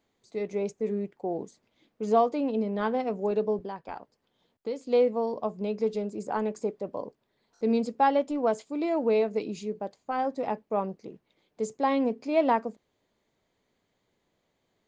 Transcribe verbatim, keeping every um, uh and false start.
to address the root cause, resulting in another avoidable blackout. This level of negligence is unacceptable. The municipality was fully aware of the issue but failed to act promptly, displaying a clear lack of